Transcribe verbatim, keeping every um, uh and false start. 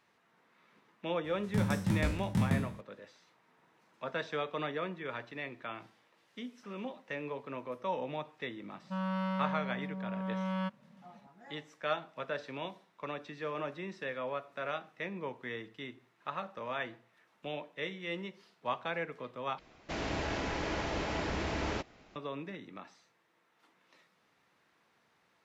もうよんじゅうはちねんも前のことです。私はこのよんじゅうはちねんかん、いつも天国のことを思っています。母がいるからです。いつか私もこの地上の人生が終わったら天国へ行き、母と会い、もう永遠に別れることは望んでいます。